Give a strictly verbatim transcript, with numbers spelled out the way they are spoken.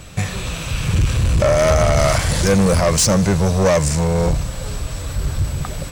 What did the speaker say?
Uh, then we have some people who have uh,